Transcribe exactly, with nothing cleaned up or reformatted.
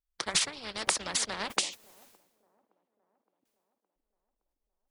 Pressure units must match.